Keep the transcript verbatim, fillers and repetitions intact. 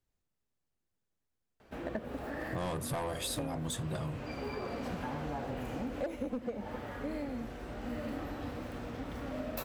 اه دفاع وحش الصراحة الموسم ده قوي.